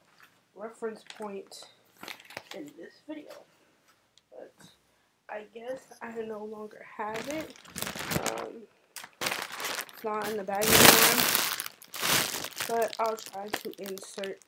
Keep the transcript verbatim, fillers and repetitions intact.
reference point in this video. But I guess I no longer have it. Um, it's not in the bag anymore. But I'll try to insert